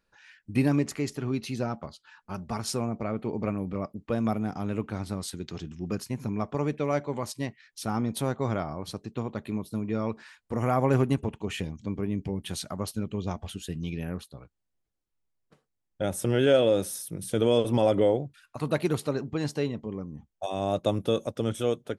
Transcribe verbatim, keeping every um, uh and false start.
Dynamický strhující zápas, ale Barcelona právě tou obranou byla úplně marná a nedokázala se vytvořit vůbec nic. Tam Laprovitola jako vlastně sám něco jako hrál, Saty toho taky moc neudělal, prohrávali hodně pod košem v tom prvním poločase a vlastně do toho zápasu se nikdy nedostali. Já jsem viděl, myslím, to bylo s Malagou. A to taky dostali úplně stejně, podle mě. A tam to, a to mi přišlo tak